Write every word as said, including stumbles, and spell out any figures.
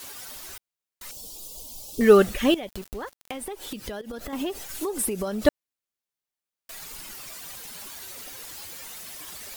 ৰ'দ ঘাই ৰাতিপুৱা এজাক শীতল বতাহে মোক জীৱন্ত